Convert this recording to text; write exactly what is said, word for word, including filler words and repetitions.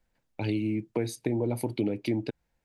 Ahí pues tengo la fortuna de que